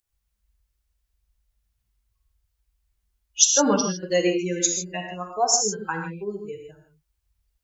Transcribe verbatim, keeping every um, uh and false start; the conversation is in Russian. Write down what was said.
Что можно подарить девочкам пятого класса на каникулы летом?